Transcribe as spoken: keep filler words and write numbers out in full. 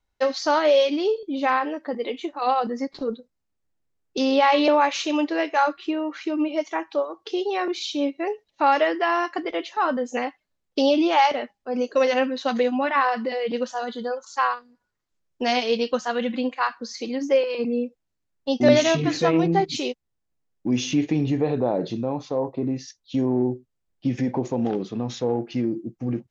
Eu só ele já na cadeira de rodas e tudo. E aí eu achei muito legal que o filme retratou quem é o Steven fora da cadeira de rodas, né? Quem ele era. Ele, como ele era uma pessoa bem-humorada, ele gostava de dançar, né? Ele gostava de brincar com os filhos dele. Então O ele era uma pessoa muito Stephen, ativa. o Stephen de verdade, não só aqueles que o que ficou famoso, não só o que o público